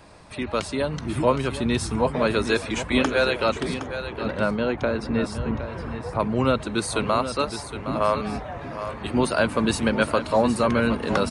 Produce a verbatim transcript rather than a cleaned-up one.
viel passieren. Ich freue mich auf die nächsten Wochen, weil ich auch sehr viel spielen werde, gerade in Amerika jetzt die nächsten paar Monate bis zu den Masters. Ähm, ich muss einfach ein bisschen mehr, mehr Vertrauen sammeln in das